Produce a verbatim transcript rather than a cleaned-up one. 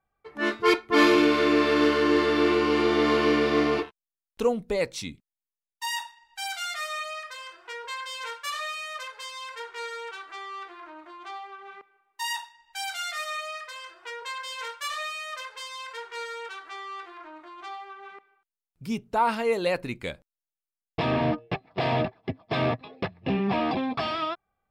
Trompete. Guitarra elétrica.